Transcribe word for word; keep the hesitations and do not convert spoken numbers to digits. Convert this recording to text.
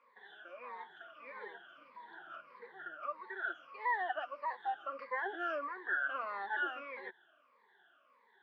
Oh, look at us. Yeah, that was outside Sunday Ground. Yeah, I remember. Oh, I